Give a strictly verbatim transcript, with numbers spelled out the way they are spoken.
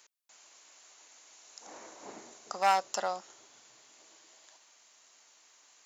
кватро